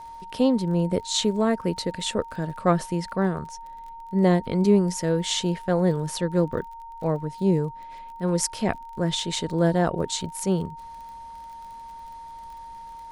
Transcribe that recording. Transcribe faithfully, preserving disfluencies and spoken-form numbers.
It came to me that she likely took a shortcut across these grounds, and that in doing so she fell in with Sir Gilbert, or with you, and was kept lest she should let out what she'd seen.